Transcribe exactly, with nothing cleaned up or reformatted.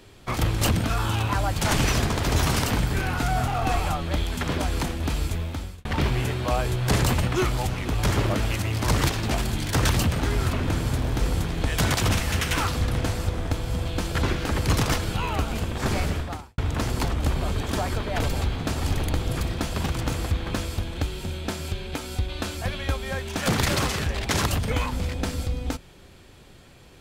Allied target. Personal radar ready for deployment. Be advised. Smoke R T B for resupply. Standing by. Cluster strike available. Enemy on the H Q.